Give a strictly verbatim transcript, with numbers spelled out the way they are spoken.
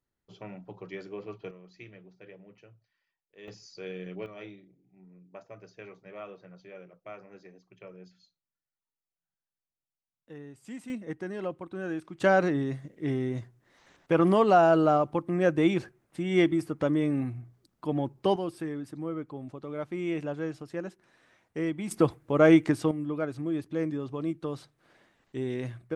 son un poco riesgosos, pero sí me gustaría mucho. Es, eh, bueno, hay mm, bastantes cerros nevados en la ciudad de La Paz, no sé si has escuchado de esos. Eh, sí, sí, he tenido la oportunidad de escuchar, eh, eh, pero no la, la oportunidad de ir. Sí, he visto también como todo se, se mueve con fotografías, las redes sociales. He visto por ahí que son lugares muy espléndidos, bonitos, eh,